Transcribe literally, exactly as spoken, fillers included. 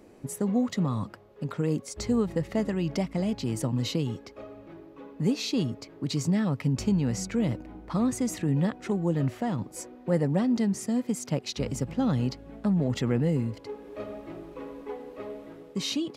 It's the watermark and creates two of the feathery decal edges on the sheet. This sheet, which is now a continuous strip, passes through natural woolen felts where the random surface texture is applied and water removed. The sheet